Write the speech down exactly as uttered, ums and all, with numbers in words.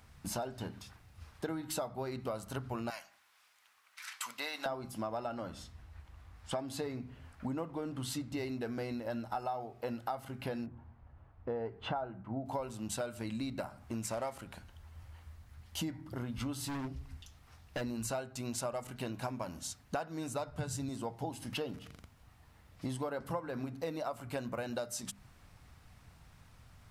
insulted. Three weeks ago it was triple nine. Today now it's Mabala noise. So I'm saying we're not going to sit here in the main and allow an African uh, child who calls himself a leader in South Africa keep reducing and insulting South African companies. That means that person is opposed to change. He's got a problem with any African brand that six.